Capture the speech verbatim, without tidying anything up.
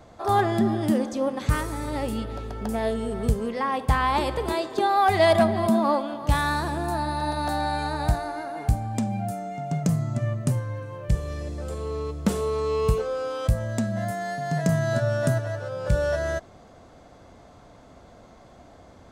កលយួនហើយនៅឡើយតែថ្ងៃចូលរោងការ